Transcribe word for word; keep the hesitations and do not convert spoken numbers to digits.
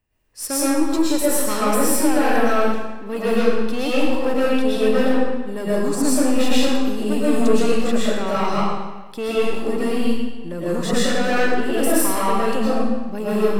समुचितसहस्राणां वयं केक् उपरि केवलं लघुसन्देशम् एव योजयितुं शक्ताः। केक् उपरि लघुशब्दान् एव स्थापयितुं वयं